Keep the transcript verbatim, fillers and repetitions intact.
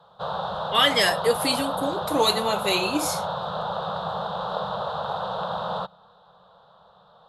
Olha, eu fiz um controle uma vez.